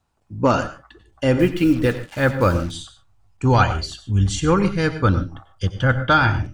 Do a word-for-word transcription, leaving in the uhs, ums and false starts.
But everything that happens twice will surely happen a third time.